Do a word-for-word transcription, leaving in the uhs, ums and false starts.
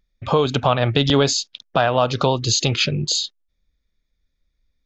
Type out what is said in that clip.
imposed upon ambiguous biological distinctions.